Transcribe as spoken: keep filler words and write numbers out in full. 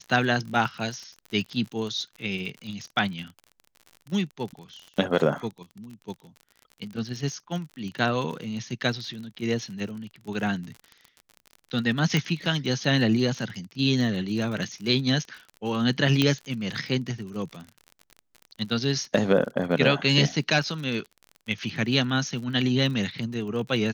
tablas bajas de equipos eh, en España. Muy pocos. Es verdad. Muy pocos, muy poco. Entonces es complicado en ese caso si uno quiere ascender a un equipo grande. Donde más se fijan ya sea en las ligas argentinas, en las ligas brasileñas o en otras ligas emergentes de Europa. Entonces, es ver, es verdad, creo que en sí. este caso me, me fijaría más en una liga emergente de Europa, ya